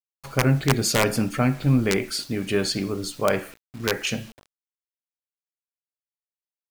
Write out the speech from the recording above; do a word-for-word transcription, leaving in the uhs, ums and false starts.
currently resides in Franklin Lakes, New Jersey with his wife, Gretchen.